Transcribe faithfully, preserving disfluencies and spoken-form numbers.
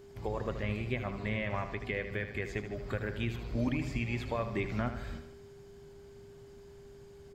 और बताएंगे कि हमने वहाँ पे कैब वैब कैसे बुक कर रखी। इस पूरी सीरीज़ को आप देखना।